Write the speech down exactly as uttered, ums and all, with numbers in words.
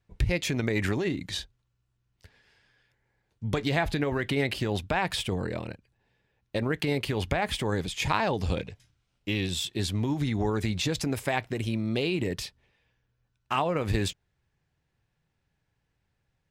pitch in the major leagues. But you have to know Rick Ankiel's backstory on it. And Rick Ankiel's backstory of his childhood is is movie-worthy just in the fact that he made it out of his